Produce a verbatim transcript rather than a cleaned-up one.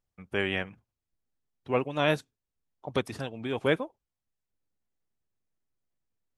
Bastante bien. ¿Tú alguna vez competiste en algún videojuego?